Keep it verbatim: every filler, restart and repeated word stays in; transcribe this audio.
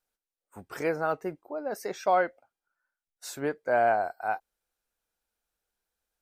vous présenter de quoi d'assez sharp suite à, à